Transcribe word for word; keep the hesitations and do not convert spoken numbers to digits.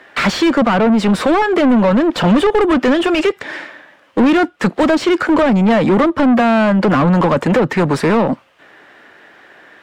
다시 그 발언이 지금 소환되는 거는 정무적으로 볼 때는 좀 이게 오히려 득보다 실이 큰 거 아니냐 이런 판단도 나오는 것 같은데 어떻게 보세요?